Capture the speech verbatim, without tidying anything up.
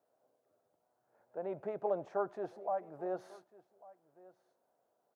They need people in churches like this